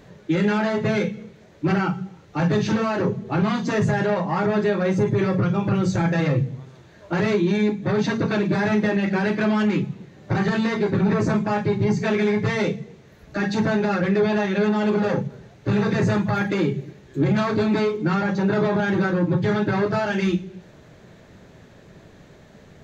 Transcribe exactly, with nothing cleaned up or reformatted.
ఏనాడైతే మన అధ్యక్షుల వారు అనౌన్స్ చేశారో ఆ రోజే వైసీపీలో ప్రకంపనలు స్టార్ట్ అయ్యాయి. అరే ఈ భవిష్యత్తు కని గ్యారెంటీ అనే కార్యక్రమాన్ని ప్రజల్లోకి తెలుగుదేశం పార్టీ తీసుకెళ్ళగలిగితే ఖచ్చితంగా రెండు వేల ఇరవై నాలుగులో తెలుగుదేశం పార్టీ విన్ అవుతుంది, నారా చంద్రబాబు నాయుడు గారు ముఖ్యమంత్రి అవుతారని